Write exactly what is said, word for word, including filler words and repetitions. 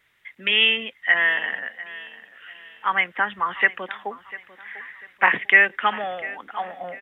Mais euh, en même temps, je m'en fais pas trop. Parce que comme on, on,